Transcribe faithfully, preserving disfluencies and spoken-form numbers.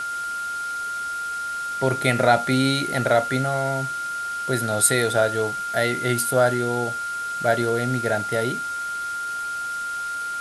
Porque en Rappi, en Rappi no, pues no sé, o sea, yo he, he visto varios, varios emigrantes ahí